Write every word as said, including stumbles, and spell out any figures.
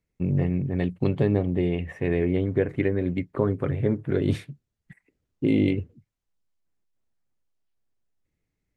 en, en el punto en donde se debía invertir en el Bitcoin, por ejemplo, y, y